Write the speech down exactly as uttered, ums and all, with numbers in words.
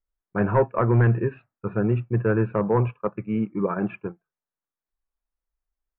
Mein Hauptargument ist, dass er nicht mit der Lissabon-Strategie übereinstimmt.